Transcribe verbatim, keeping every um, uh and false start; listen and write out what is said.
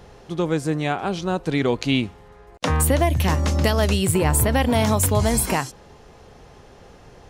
do väzenia až na tri roky. Severka, televízia Severného Slovenska.